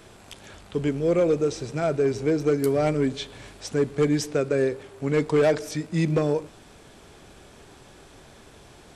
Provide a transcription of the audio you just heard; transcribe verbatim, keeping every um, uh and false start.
To bi moralo da se zna da je Zvezdan Jovanović snajperista, da je u nekoj akciji imao